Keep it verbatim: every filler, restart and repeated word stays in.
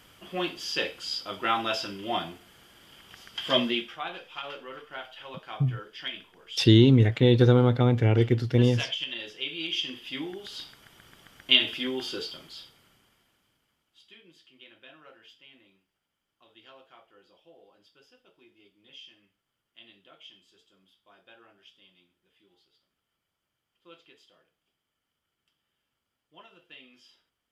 point six of ground lesson one from the private pilot rotorcraft helicopter training course. Sí, mira que yo también me acabo de enterar de que tú tenías. This section is aviation fuels and fuel systems. Students can gain a better understanding of the helicopter as a whole, and specifically the ignition and induction systems by better understanding the fuel system. So let's get started. One of the things